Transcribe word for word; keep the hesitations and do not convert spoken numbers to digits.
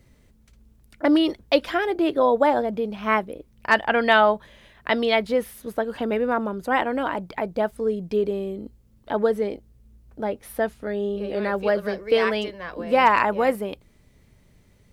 I mean, it kind of did go away. Like, I didn't have it. I, I don't know. I mean, I just was like, okay, maybe my mom's right. I don't know. I, I definitely didn't, I wasn't, like, suffering, yeah, and I wasn't feeling, that way. Yeah, I yeah. wasn't.